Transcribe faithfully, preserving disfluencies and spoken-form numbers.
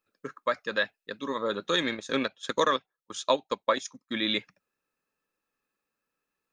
õhkpatjade ja turvavööde toimimise õnnetuse korral, kus auto paiskub külili.